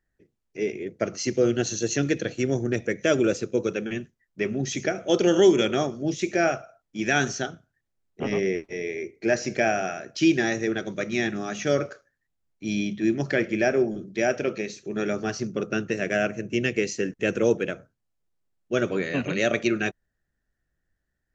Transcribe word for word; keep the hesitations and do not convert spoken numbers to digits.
eh, participo de una asociación que trajimos un espectáculo hace poco también de música, otro rubro, ¿no? Música y danza, eh, eh, clásica china, es de una compañía de Nueva York, y tuvimos que alquilar un teatro que es uno de los más importantes de acá de Argentina, que es el Teatro Ópera. Bueno, porque en Uh-huh. realidad requiere una